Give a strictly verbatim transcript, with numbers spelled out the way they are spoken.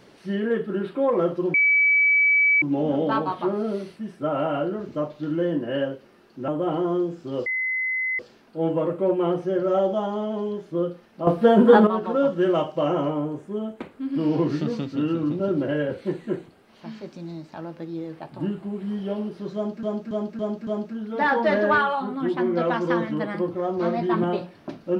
Si le škola mange, si ça leur tape sur les nerfs, la danse. On va recommencer la danse, afin de nous crever la panse, toujours sur le mer. Ça, c'est une saloperie de gâteau. Du coup, Guillaume se sent plein, plein, plein, plein, plus de colère. Non, tais-toi, on ne chante pas ça maintenant. On est en paix.